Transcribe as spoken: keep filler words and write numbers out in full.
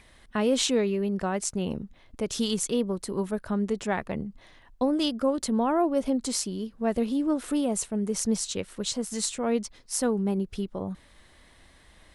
I assure you in God's name that he is able to overcome the dragon. Only go tomorrow with him to see whether he will free us from this mischief which has destroyed so many people."